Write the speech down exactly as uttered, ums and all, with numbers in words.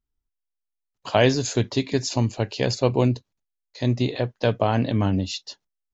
Preise für Tickets vom Verkehrsverbund kennt die App der Bahn immer nicht.